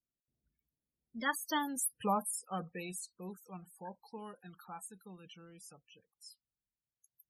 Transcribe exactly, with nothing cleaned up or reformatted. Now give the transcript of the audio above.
Dastin's plots are based both on folklore and classical literary subjects.